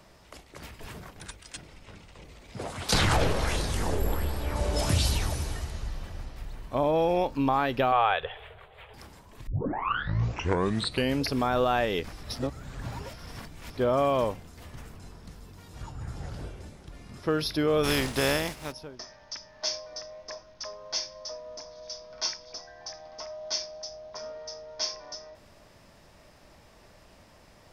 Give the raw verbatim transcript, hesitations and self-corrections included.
Oh my god. Worst game to my life. Go. First duo of the day. That's how.